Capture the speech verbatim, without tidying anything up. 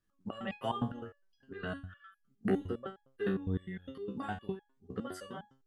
ba mẹ con thôi, vì là bố tôi mất từ hồi tôi ba tuổi, bố tôi mất sớm lắm.